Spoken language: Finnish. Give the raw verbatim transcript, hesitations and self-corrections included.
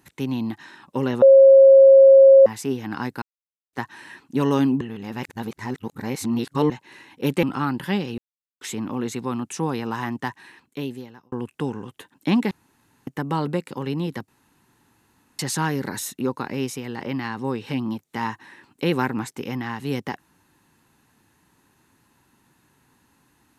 Tinin oleva siihen aikaan, jolloin levättävät hältukreis Nicole, eten André yksin olisi voinut suojella häntä, ei vielä ollut tullut. Enkä, että Balbec oli niitä. Se sairas, joka ei siellä enää voi hengittää, ei varmasti enää vietä